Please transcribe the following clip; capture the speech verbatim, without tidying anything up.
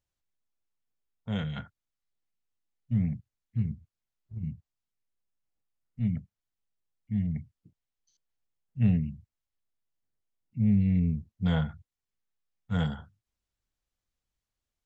예. 음, 음, 음, 음, 음, 음, 음, 네, 네,